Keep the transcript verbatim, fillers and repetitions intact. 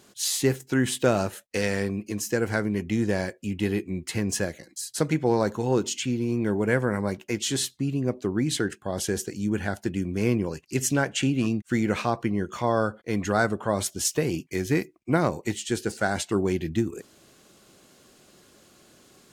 sift through stuff. And instead of having to do that, you did it in ten seconds. Some people are like, oh, it's cheating or whatever. And I'm like, it's just speeding up the research process that you would have to do manually. It's not cheating for you to hop in your car and drive across the state, is it? No, it's just a faster way to do it.